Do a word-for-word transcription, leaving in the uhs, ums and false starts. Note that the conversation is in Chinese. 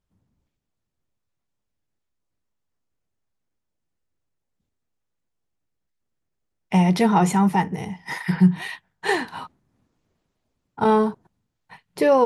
哎，正好相反呢。嗯，